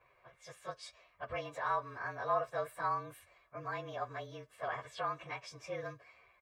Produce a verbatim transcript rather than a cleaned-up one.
It's just such a brilliant album, and a lot of those songs remind me of my youth, so I have a strong connection to them.